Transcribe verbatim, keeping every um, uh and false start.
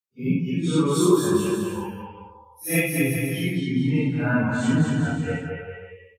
研究所の総所長、せんきゅうひゃくきゅうじゅうにねんからの就任だって、